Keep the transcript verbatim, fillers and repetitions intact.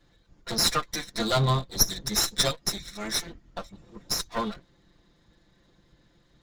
Constructive dilemma is the disjunctive version of modus ponens.